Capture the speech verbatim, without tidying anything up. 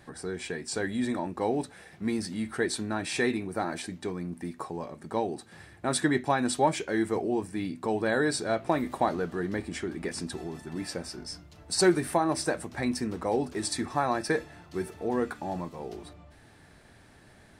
for those shades. So using it on gold means that you create some nice shading without actually dulling the colour of the gold. Now I'm just going to be applying this wash over all of the gold areas, uh, applying it quite liberally, making sure that it gets into all of the recesses. So the final step for painting the gold is to highlight it with Auric Armor Gold.